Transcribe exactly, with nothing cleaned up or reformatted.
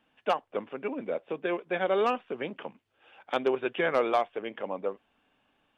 stopped them from doing that. So they they had a loss of income, and there was a general loss of income on the